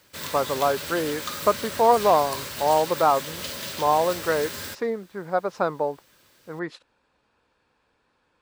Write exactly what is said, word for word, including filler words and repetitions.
by the light breeze, but before long all the Bowdens, small and great, seemed to have assembled, and we